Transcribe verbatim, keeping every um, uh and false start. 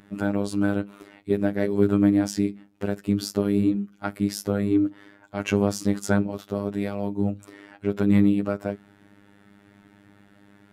ten rozmer jednak aj uvedomenia si, pred kým stojím, aký stojím a čo vlastne chcem od toho dialogu, že to nie je iba tak